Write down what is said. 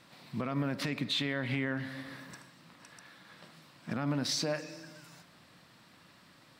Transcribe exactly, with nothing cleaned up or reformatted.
But I'm going to take a chair here, and I'm going to set